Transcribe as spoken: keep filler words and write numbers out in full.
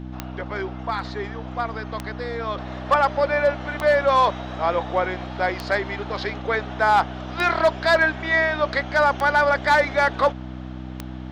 Después de un pase y de un par de toqueteos para poner el primero a los cuarenta y seis minutos cincuenta. Derrocar el miedo, que cada palabra caiga con